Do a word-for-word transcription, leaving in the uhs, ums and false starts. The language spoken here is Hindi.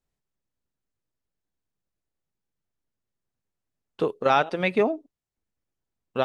तो रात में क्यों?